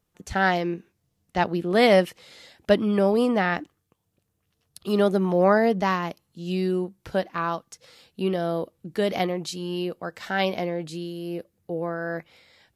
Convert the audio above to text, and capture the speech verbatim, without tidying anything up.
the time that we live, but knowing that, you know, the more that you put out, you know, good energy or kind energy or